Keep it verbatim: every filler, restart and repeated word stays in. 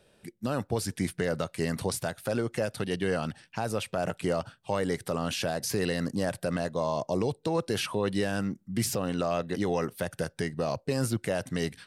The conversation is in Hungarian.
nagyon pozitív példaként hozták fel őket, hogy egy olyan házaspár, aki a hajléktalanság szélén nyerte meg a, a lottót, és hogy ilyen viszonylag jól fektették be a pénzüket, még